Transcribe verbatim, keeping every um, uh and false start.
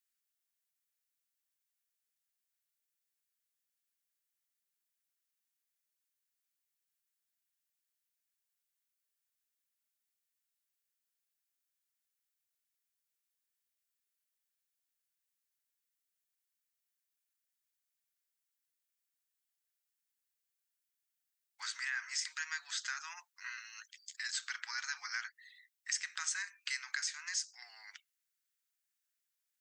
Pues mira, a mí siempre me ha gustado mm, el superpoder de volar. Es que pasa que en ocasiones o